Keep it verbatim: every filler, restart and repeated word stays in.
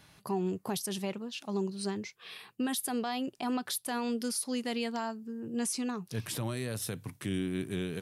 com, com estas verbas ao longo dos anos, mas também é uma questão de solidariedade nacional. A questão é essa, é porque